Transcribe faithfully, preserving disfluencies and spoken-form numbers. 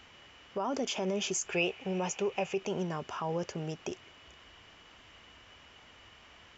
While the challenge is great, we must do everything in our power to meet it.